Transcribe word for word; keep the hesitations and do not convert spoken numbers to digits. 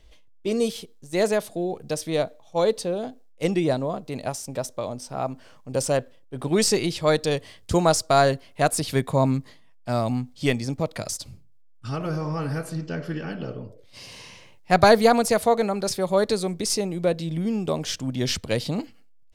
bin ich sehr, sehr froh, dass wir heute, Ende Januar, den ersten Gast bei uns haben. Und deshalb begrüße ich heute Thomas Ball. Herzlich willkommen ähm, hier in diesem Podcast. Hallo Herr Horn, herzlichen Dank für die Einladung. Herr Ball, wir haben uns ja vorgenommen, dass wir heute so ein bisschen über die Lünendonk-Studie sprechen.